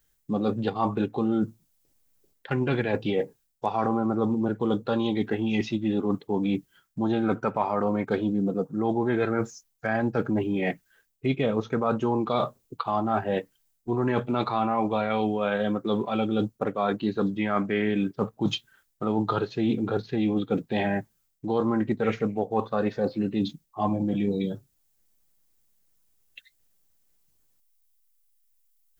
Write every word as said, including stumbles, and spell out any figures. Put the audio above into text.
मतलब जहाँ बिल्कुल ठंडक रहती है। पहाड़ों में मतलब मेरे को लगता नहीं है कि कहीं एसी की जरूरत होगी। मुझे नहीं लगता पहाड़ों में कहीं भी, मतलब लोगों के घर में फैन तक नहीं है। ठीक है, उसके बाद जो उनका खाना है, उन्होंने अपना खाना उगाया हुआ है, मतलब अलग अलग प्रकार की सब्जियां, बेल, सब कुछ, मतलब वो घर से ही घर से यूज करते हैं। गवर्नमेंट की तरफ से बहुत सारी फैसिलिटीज हमें मिली हुई है।